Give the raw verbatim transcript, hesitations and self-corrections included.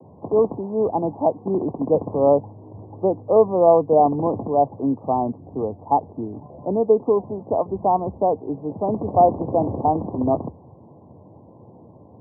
She'll see you and attack you if you get close, but overall they are much less inclined to attack you. Another cool feature of this armor set is the twenty-five percent chance to knock